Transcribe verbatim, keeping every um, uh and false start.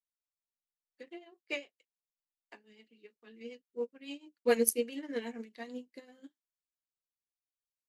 Creo que, a ver, yo cuál descubrí, bueno, sí vi la naranja mecánica.